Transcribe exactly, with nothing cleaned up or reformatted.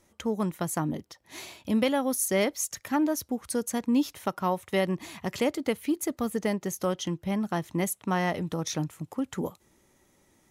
Autoren versammelt. In Belarus selbst kann das Buch zurzeit nicht verkauft werden, erklärte der Vizepräsident des Deutschen Pen, Ralf Nestmeier, im Deutschlandfunk Kultur.